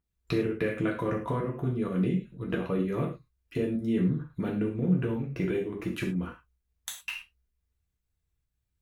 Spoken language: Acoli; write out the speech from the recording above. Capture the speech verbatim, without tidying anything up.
Tedo tek lakotokoto kunyo-ni odoko yot pien nyim ma numu dong kirego ki cuma.